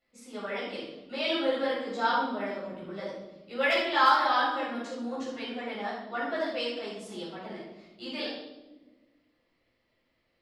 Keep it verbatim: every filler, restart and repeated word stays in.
பேசிய வழக்கில் மேலும் இருவருக்கு ஜாமீன் வழங்கப்பட்டுள்ளது. இவ்வழக்கில் ஆறு ஆண்கள் மற்றும் மூன்று பெண்கள் என ஒன்பது பேர் கைது செய்யப்பட்டனர். இதில்